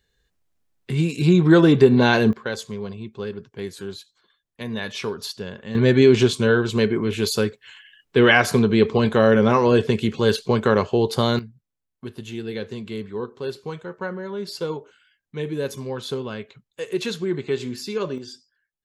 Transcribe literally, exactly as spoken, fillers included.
He he really did not impress me when he played with the Pacers in that short stint. And maybe it was just nerves. Maybe it was just like they were asking him to be a point guard. And I don't really think he plays point guard a whole ton with the G League. I think Gabe York plays point guard primarily. So maybe that's more so like it's just weird because you see all these